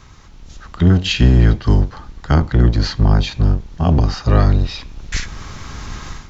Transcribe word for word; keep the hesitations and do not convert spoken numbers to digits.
включи ютуб как люди смачно обосрались.